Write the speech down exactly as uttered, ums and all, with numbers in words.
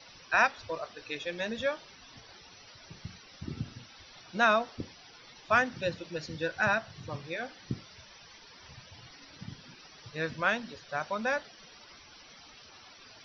Apps or Application Manager. Now find Facebook Messenger app from here. Here's mine, just tap on that.